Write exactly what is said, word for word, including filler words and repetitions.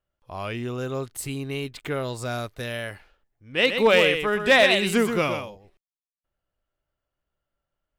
All you little teenage girls out there, make, make way, way for Daddy, Daddy Zuko. Zuko.